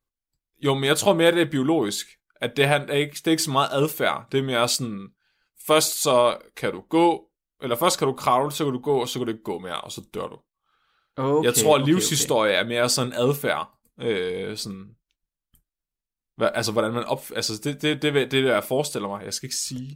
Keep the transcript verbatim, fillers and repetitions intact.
Jo, men jeg tror mere, det er biologisk. At det, er ikke, det er ikke så meget adfærd. Det er mere sådan, først så kan du gå, eller først kan du kravle, så kan du gå, og så kan du ikke gå mere, og så dør du. Okay, jeg tror, at livshistorie okay, okay. er mere sådan adfærd. Øh, sådan, hva, altså, hvordan man op... Altså, det, det, det, det, det, jeg forestiller mig, jeg skal ikke sige.